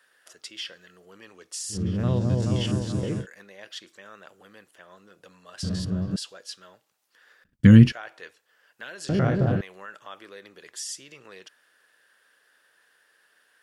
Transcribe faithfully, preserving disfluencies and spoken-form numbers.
the t-shirt, and then the women would smell the t-shirt together, and they actually found that women found the, the musk smell, the sweat smell, very attractive. Not as attractive when they weren't ovulating, but exceedingly attractive.